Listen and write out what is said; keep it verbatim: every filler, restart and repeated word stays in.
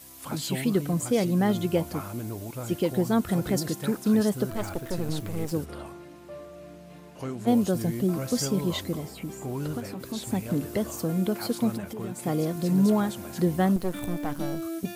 Il suffit de penser à l'image du gâteau. Si quelques-uns prennent presque tout, il ne reste presque plus rien pour les autres. Même dans un pays aussi riche que la Suisse, trois cent trente-cinq mille personnes doivent se contenter d'un salaire de moins de vingt-deux francs par heure.